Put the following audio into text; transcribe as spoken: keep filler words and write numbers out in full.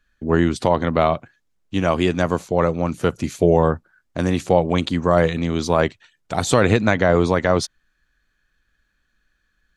where he was talking about, you know, he had never fought at one fifty-four, and then he fought Winky Wright, and he was like, I started hitting that guy. It was like I was